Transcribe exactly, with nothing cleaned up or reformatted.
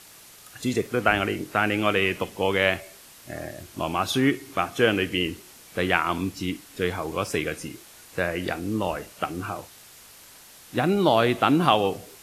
主席都帶我哋帶領我哋讀過嘅誒羅馬書八章裏邊第廿五節最後嗰四個字，就係忍耐等候。忍耐等候